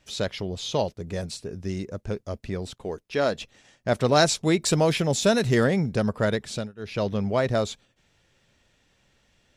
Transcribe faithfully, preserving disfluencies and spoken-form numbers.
sexual assault against the ap- appeals court judge. After last week's emotional Senate hearing, Democratic Senator Sheldon Whitehouse